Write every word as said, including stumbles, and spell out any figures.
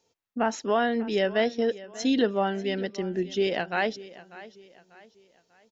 Was wollen wir, welche Ziele wollen wir mit dem Budget erreichen?